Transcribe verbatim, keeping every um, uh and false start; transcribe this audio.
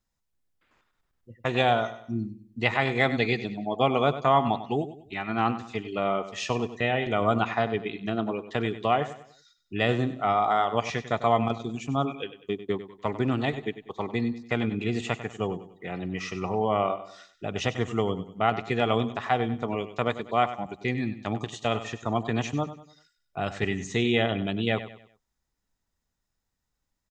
دي حاجة دي حاجة جامدة جدا. وموضوع اللغات طبعا مطلوب. يعني أنا عندي في ال- في الشغل بتاعي، لو أنا حابب إن أنا مرتبي يتضاعف، لازم أ- أروح شركة طبعا مالتي ناشونال. ب- ب- طالبين هناك، ب- طالبين إن أنت تتكلم إنجليزي بشكل فلوينت، يعني مش اللي هو، لا، بشكل فلوينت. بعد كده لو أنت حابب إن أنت مرتبك يتضاعف مرتين، أنت ممكن تشتغل في شركة مالتي ناشونال، آه، فرنسية، ألمانية.